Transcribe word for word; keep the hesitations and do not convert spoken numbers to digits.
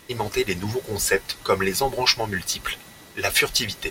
Expérimenter les nouveaux concepts comme les embranchements multiples, la furtivité.